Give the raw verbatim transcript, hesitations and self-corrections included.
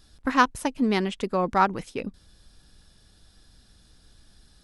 Perhaps I can manage to go abroad with you.